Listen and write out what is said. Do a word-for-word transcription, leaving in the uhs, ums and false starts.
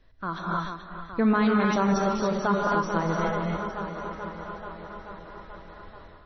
Aha, your mind runs on to the philosophical side of it.